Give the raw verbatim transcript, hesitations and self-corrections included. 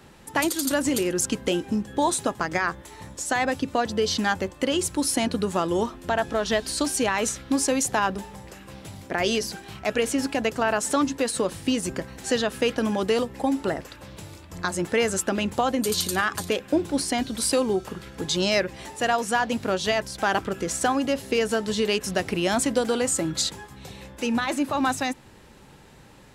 Está entre os brasileiros que têm imposto a pagar? Saiba que pode destinar até três por cento do valor para projetos sociais no seu estado. Para isso, é preciso que a declaração de pessoa física seja feita no modelo completo. As empresas também podem destinar até um por cento do seu lucro. O dinheiro será usado em projetos para a proteção e defesa dos direitos da criança e do adolescente. Tem mais informações